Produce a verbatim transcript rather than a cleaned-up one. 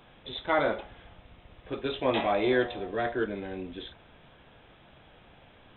Just kind of put this one by ear to the record and then just